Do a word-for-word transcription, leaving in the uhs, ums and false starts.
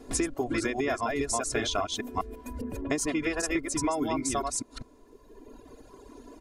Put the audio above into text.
Utile pour vous aider à remplir certaines tâches. Inscrivez respectivement aux lignes cent